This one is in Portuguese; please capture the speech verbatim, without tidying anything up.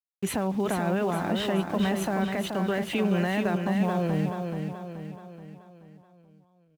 rural, eu acho, aí começa a questão do F um, né, da Fórmula um.